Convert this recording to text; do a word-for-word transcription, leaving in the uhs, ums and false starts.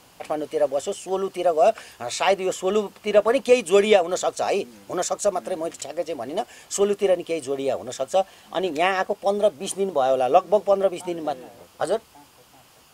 काठमाडौँतिर बस्यो सोलुतिर गयो सायद यो सोलुतिर पनि केही जोडिया हुनसक्छ है हुनसक्छ मात्रै मैले ठ्याक्कै चाहिँ भनिनँ सोलुतिर नि केही जोडिया हुनसक्छ अनि यहाँ आएको पन्ध्र बिस दिन भयो होला लगभग पन्ध्र बिस दिनमा हजुर